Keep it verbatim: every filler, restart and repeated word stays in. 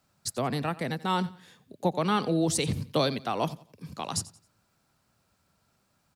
niin rakennetaan kokonaan uusi toimitalo Kalas.